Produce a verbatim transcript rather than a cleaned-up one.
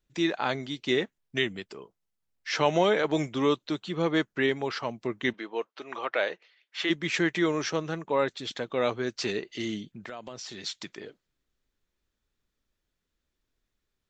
তীর আঙ্গিকে নির্মিত। সময় এবং দূরত্ব কিভাবে প্রেম ও সম্পর্কের বিবর্তন ঘটায় সেই বিষয়টি অনুসন্ধান করার চেষ্টা করা হয়েছে এই ড্রামা সিরিজটিতে।